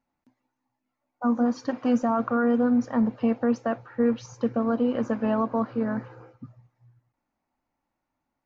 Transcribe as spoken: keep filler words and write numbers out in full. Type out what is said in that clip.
A list of these algorithms and the papers that proved stability is available here.